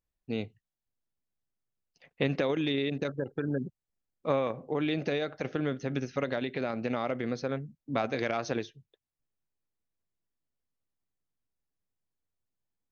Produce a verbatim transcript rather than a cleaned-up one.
اتنين. انت قول لي انت اكتر فيلم. اه قول لي انت ايه اكتر فيلم بتحب تتفرج عليه كده عندنا عربي مثلا بعد غير عسل اسود؟